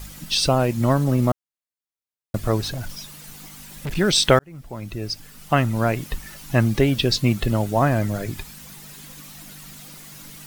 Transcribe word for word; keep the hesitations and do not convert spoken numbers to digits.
Each side normally must be the process. If your starting point is, I'm right, and they just need to know why I'm right,